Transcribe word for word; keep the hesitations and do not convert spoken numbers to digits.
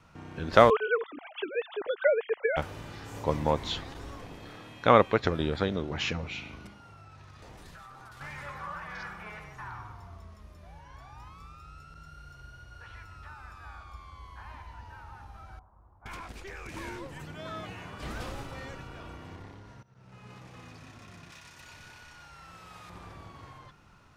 El sábado con mods. Cámara pues, chavalillos, ahí nos guachamos.